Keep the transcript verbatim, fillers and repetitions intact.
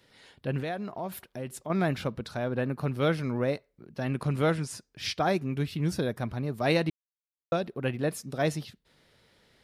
dann werden oft als Online-Shop-Betreiber deine Conversion Rate, deine Conversions steigen durch die Newsletter-Kampagne, weil ja die oder die letzten dreißig